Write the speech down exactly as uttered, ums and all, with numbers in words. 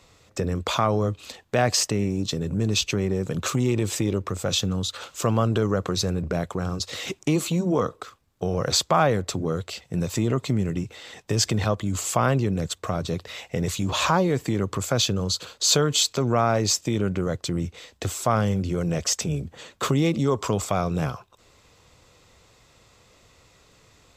and empower backstage and administrative and creative theater professionals from underrepresented backgrounds. If you work or aspire to work in the theater community, this can help you find your next project. And if you hire theater professionals, search the Rise Theater Directory to find your next team. Create your profile now.